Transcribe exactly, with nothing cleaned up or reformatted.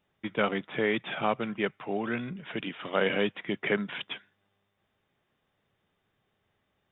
Solidarität haben wir Polen für die Freiheit gekämpft.